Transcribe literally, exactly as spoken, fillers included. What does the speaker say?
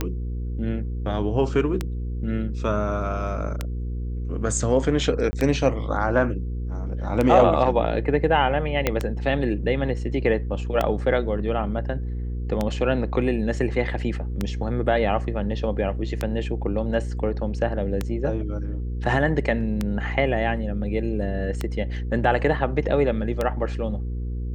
امم فهو فيرود. امم ف بس هو فينيشر فينيشر عالمي، عالمي قوي اه كمان. هو كده كده عالمي يعني. بس انت فاهم ال- دايما السيتي كانت مشهوره، او فرق جوارديولا عامه تبقى مشهوره ان كل الناس اللي فيها خفيفه، مش مهم بقى يعرفوا يفنشوا ما بيعرفوش يفنشوا، كلهم ناس كورتهم سهله ولذيذه. ايوه ايوه. فهالاند كان حاله يعني لما جه السيتي يعني. ده انت على كده حبيت قوي لما ليفا راح برشلونه.